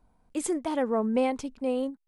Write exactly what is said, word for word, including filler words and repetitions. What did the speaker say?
Isn't that a romantic name?